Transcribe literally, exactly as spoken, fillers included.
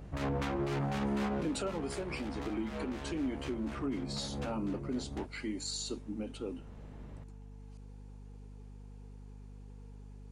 Internal dissensions of the League continued to increase, and the principal chiefs submitted.